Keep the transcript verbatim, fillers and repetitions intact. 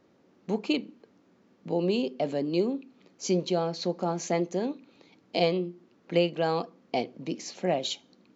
Bukit Purmei Avenue Senja Soka Centre and Playground at Big Splash